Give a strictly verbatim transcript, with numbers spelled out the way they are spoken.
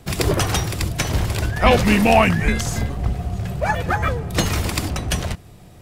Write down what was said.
Help me mine this!